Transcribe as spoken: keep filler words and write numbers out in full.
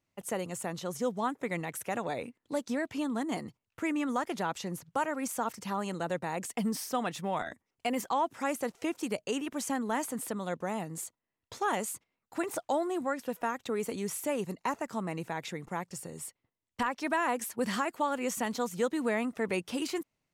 Setting essentials you'll want for your next getaway, like European linen, premium luggage options, buttery soft Italian leather bags, and so much more. And is all priced at fifty to eighty percent less than similar brands. Plus, Quince only works with factories that use safe and ethical manufacturing practices. Pack your bags with high-quality essentials you'll be wearing for vacation.